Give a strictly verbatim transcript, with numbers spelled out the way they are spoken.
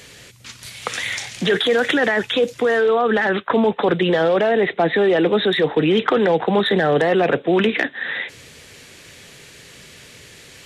Yo quiero aclarar que puedo hablar como coordinadora del espacio de diálogo sociojurídico, no como senadora de la República.